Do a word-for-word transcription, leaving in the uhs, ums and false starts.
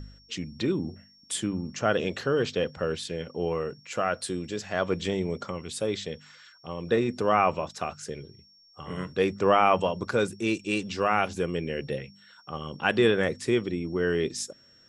you do to try to encourage that person or try to just have a genuine conversation, um, they thrive off toxicity. Um, mm-hmm. They thrive off because it, it drives them in their day. Um, I did an activity where it's